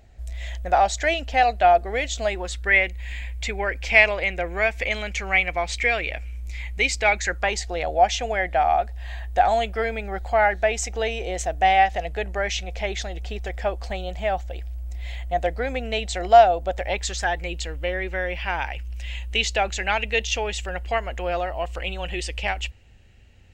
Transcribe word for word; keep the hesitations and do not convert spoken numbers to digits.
Now, the Australian cattle dog originally was bred to work cattle in the rough inland terrain of Australia. These dogs are basically a wash and wear dog. The only grooming required basically is a bath and a good brushing occasionally to keep their coat clean and healthy. Now, their grooming needs are low, but their exercise needs are very, very high. These dogs are not a good choice for an apartment dweller or for anyone who's a couch